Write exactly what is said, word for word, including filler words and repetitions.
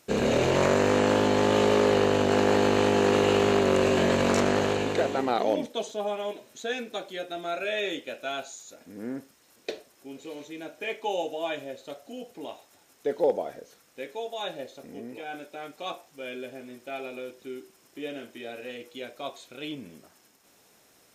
Mikä tämä on? Ruustossahan on sen takia tämä reikä tässä. Mm. Kun se on siinä tekovaiheessa kuplahta. Tekovaiheessa? Tekovaiheessa, kun mm. käännetään katveelle, niin täällä löytyy pienempiä reikiä kaksi rinnaa.